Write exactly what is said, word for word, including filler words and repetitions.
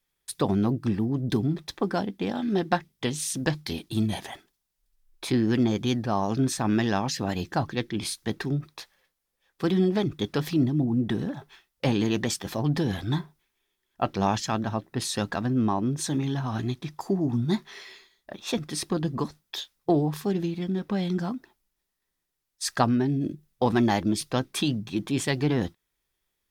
stående og glo dumt på Gardia med Bertes bøtte i neven. Turen ned i dalen sammen med Lars var ikke akkurat lystbetont, for hun ventet å finne moren død, eller i beste fall døende. At Lars hadde hatt besøk av en mann som ville ha henne til kone, kjentes både godt og forvirrende på en gang. Skammen over nærmest å ha tigget i seg grøt